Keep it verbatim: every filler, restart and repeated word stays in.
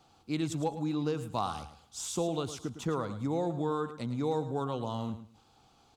It is what we live by. Sola Scriptura, your word and your word alone.